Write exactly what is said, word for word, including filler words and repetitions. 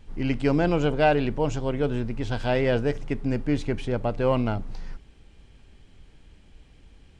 Ηλικιωμένο ζευγάρι λοιπόν σε χωριό της Δυτικής Αχαΐας δέχτηκε την επίσκεψη απατεώνα